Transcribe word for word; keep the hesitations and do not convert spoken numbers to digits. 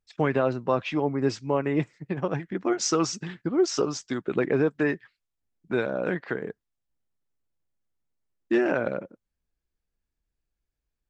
twenty thousand bucks, you owe me this money. You know, like people are so people are so stupid. Like as if they yeah, they're crazy. Yeah.